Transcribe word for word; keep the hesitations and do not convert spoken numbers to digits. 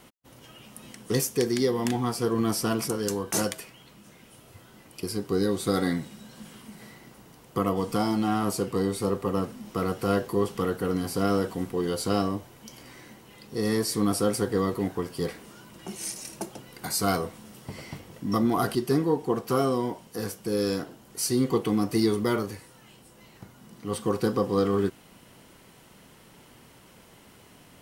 Este día vamos a hacer una salsa de aguacate que se puede usar en para botana, se puede usar para, para tacos, para carne asada, con pollo asado. Es una salsa que va con cualquier asado. Vamos, aquí tengo cortado este cinco tomatillos verdes. Los corté para poderlos